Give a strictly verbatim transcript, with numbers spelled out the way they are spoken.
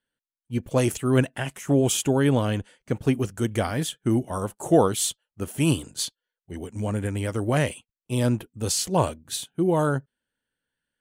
You play through an actual storyline complete with good guys who are, of course, the Fiends. We wouldn't want it any other way. And the Slugs, who are